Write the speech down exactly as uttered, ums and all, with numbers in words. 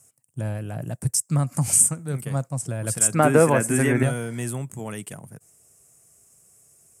la, la, la petite maintenance, okay. maintenance la, la petite main d'œuvre. C'est la deuxième euh, maison pour Leica en fait.